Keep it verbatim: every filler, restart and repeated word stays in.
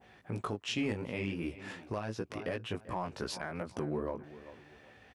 and Colchian Aeae lies at the edge of Pontus and of the world.